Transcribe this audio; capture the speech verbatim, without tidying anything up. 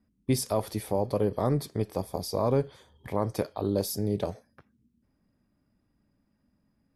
Bis auf die vordere Wand mit der Fassade brannte alles nieder.